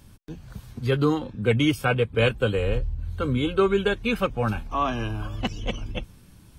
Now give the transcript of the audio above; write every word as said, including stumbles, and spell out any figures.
जदों गड्डी साडे पैर तले तो मील दो मील दा की फर्क पौना है।